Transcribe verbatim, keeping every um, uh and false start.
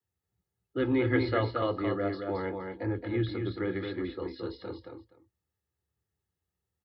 Livni herself called the arrest warrant an abuse of the British legal system.